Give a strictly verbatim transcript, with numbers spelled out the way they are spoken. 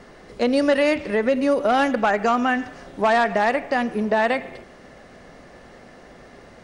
Enumerate revenue earned by government via direct and indirect